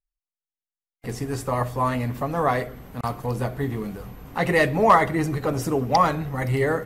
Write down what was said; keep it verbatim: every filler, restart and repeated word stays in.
I can see the star flying in from the right, and I'll close that preview window. I could add more. I could even click on this little one right here